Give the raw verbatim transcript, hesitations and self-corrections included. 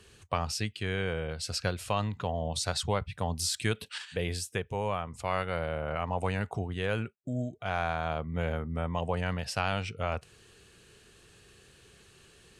pensez que euh, ce serait le fun qu'on s'assoie et qu'on discute, ben n'hésitez pas à me faire, euh, à m'envoyer un courriel ou à me, me, m'envoyer un message à